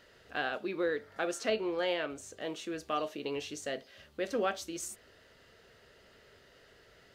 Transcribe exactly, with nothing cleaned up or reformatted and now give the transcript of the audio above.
Uh, we were, I was tagging lambs and she was bottle feeding and she said, we have to watch these